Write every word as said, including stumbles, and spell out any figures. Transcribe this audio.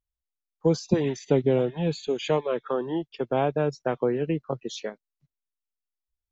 پست اینستاگرامی سوشا مکانی که بعد از دقایقی پاکش کرد.